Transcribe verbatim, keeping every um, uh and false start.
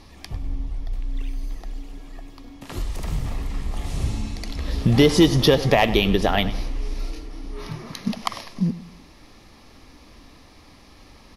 This is just bad game design.